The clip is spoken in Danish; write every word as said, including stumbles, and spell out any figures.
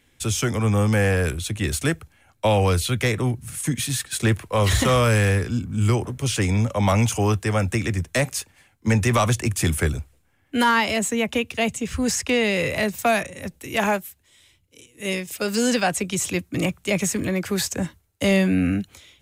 så synger du noget med, så giver jeg slip, og så gav du fysisk slip, og så øh, lå du på scenen, og mange troede, det var en del af dit act, men det var vist ikke tilfældet. Nej, altså jeg kan ikke rigtig huske, at, for, at jeg har øh, fået at vide, at det var til at give slip, men jeg, jeg kan simpelthen ikke huske det. Øhm,